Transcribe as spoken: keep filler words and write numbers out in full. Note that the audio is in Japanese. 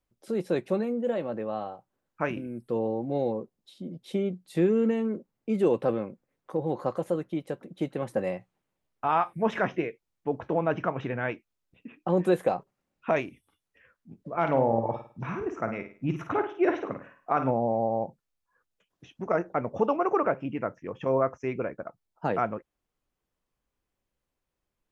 ついそれ去年ぐらいまでは、はい。うんと、もう、ききじゅうねん以上多分、ほぼ欠かさず聞いちゃって、聞いてましたね。あ、もしかして僕と同じかもしれない。あ、本当ですか？はい。あの、なんですかね。いつから聞き出したかな。あの、僕はあの子供の頃から聞いてたんですよ。小学生ぐらいから。はい。あの、